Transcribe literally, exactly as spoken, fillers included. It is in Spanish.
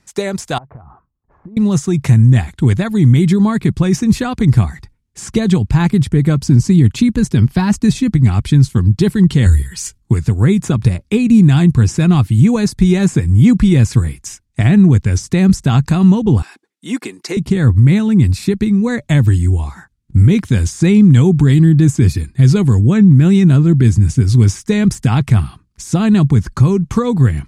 Stamps dot com. Seamlessly connect with every major marketplace and shopping cart. Schedule package pickups and see your cheapest and fastest shipping options from different carriers, with rates up to eighty-nine percent off U S P S and U P S rates. And with the Stamps dot com mobile app, you can take care of mailing and shipping wherever you are. Make the same no-brainer decision as over one million other businesses with Stamps dot com. Sign up with code PROGRAM